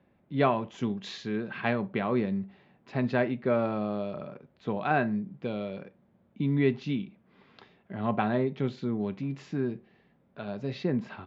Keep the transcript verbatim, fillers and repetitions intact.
要主持还有表演，参加一个左岸的音乐季。然后本来就是我第一次呃在现场